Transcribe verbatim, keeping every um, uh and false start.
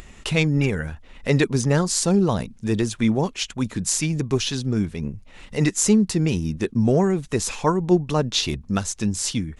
came nearer, and it was now so light that as we watched we could see the bushes moving, and it seemed to me that more of this horrible bloodshed must ensue